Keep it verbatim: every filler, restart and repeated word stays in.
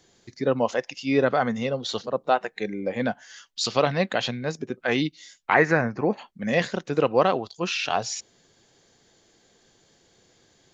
كتيره، الموافقات كتيره بقى من هنا، والسفاره بتاعتك اللي هنا والسفاره هناك، عشان الناس بتبقى ايه، عايزه تروح من الاخر تضرب ورق وتخش على